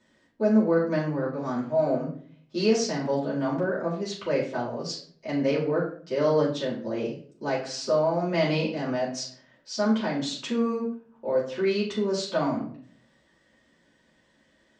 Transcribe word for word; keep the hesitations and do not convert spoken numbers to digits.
When the workmen were gone home, he assembled a number of his playfellows, and they worked diligently, like so many emmets, sometimes two or three to a stone.